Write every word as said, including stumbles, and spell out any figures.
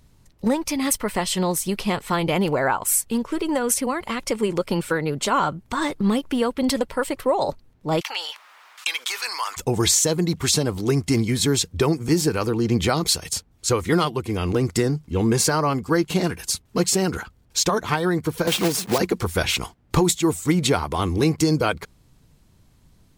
LinkedIn has professionals you can't find anywhere else, including those who aren't actively looking for a new job, but might be open to the perfect role, like me. In a given month, over seventy percent of LinkedIn users don't visit other leading job sites. So if you're not looking on LinkedIn, you'll miss out on great candidates, like Sandra. Start hiring professionals like a professional. Post your free job on linkedin dot com.